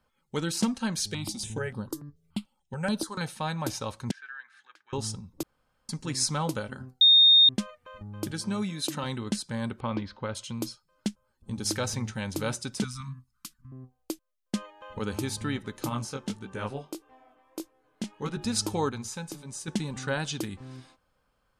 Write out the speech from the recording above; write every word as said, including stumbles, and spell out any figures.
Whether sometimes space is fragrant, or nights when I find myself considering Flip Wilson, simply smell better. It is no use trying to expand upon these questions in discussing transvestitism, or the history of the concept of the devil, or the discord and sense of incipient tragedy